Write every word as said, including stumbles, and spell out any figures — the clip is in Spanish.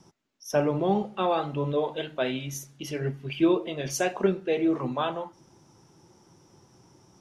Salomón abandonó el país y se refugió en el Sacro Imperio Romano.